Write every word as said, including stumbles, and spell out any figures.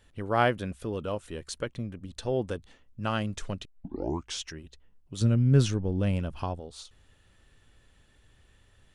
He arrived in Philadelphia expecting to be told that nine twenty York Street was in a miserable lane of hovels.